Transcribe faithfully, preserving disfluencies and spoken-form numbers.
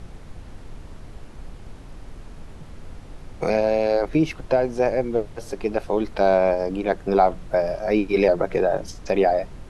آه، مفيش، كنت قاعد زهقان بس كده، فقلت اجيلك نلعب آه، اي لعبة كده سريعة يعني.